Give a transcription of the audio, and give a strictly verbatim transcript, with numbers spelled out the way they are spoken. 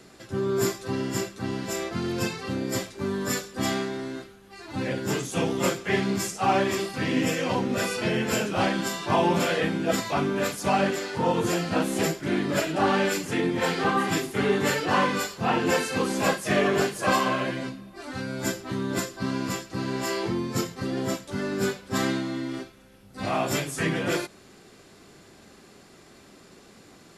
Der Besucher bin's ei, fliehe um das Mädelein, haue in der Bande zwei, wo sind das im Blümelein, singen uns die Vögelein, alles muss verzehrt sein. Darin singen